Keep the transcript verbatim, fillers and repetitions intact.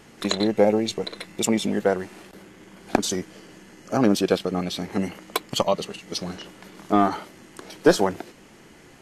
these weird batteries, but this one needs some weird battery. Let's see. I don't even see a test button on this thing. I mean, that's how odd this, this one is. Uh, this one